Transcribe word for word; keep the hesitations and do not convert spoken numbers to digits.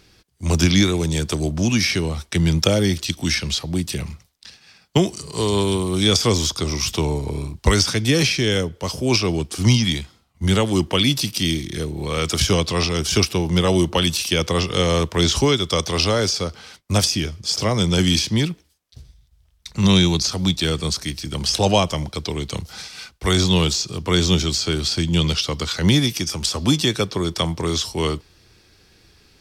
моделирование этого будущего, комментарии к текущим событиям. Ну, э, я сразу скажу, что происходящее похоже вот в мире, в мировой политике, это все отражает, все, что в мировой политике отраж, э, происходит, это отражается на все страны, на весь мир. Ну и вот события, так сказать, там, слова, там, которые там произносятся, произносятся в Соединенных Штатах Америки, там, события, которые там происходят.